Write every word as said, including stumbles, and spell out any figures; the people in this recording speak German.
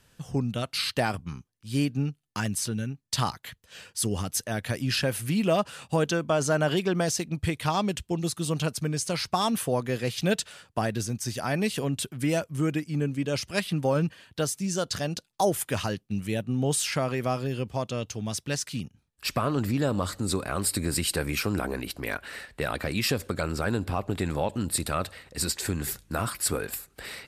hundert sterben. Jeden einzelnen Tag. So hat R K I-Chef Wieler heute bei seiner regelmäßigen P K mit Bundesgesundheitsminister Spahn vorgerechnet. Beide sind sich einig und wer würde ihnen widersprechen wollen, dass dieser Trend aufgehalten werden muss, Charivari-Reporter Thomas Bleskin. Spahn und Wieler machten so ernste Gesichter wie schon lange nicht mehr. Der R K I-Chef begann seinen Part mit den Worten, Zitat, es ist fünf nach zwölf.